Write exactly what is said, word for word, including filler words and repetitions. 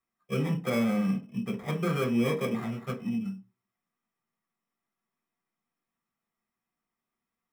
قول لي انت انت بتحب الرياضيات ولا حاجه تخاف منها؟